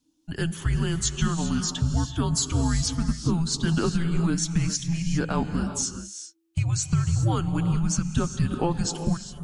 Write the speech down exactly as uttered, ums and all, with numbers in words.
and freelance journalist who worked on stories for the Post and other U S based media outlets. He was thirty-one when he was abducted August fourteenth.